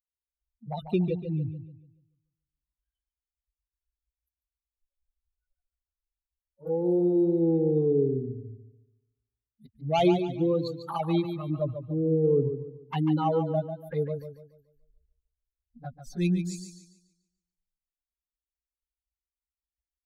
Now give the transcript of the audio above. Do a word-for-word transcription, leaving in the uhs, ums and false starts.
walking a clean. Oh, white goes away from the board and now left favors the swings.